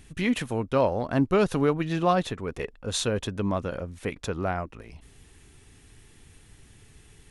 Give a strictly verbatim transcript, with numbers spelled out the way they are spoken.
"Beautiful doll, and Bertha will be delighted with it," asserted the mother of Victor loudly.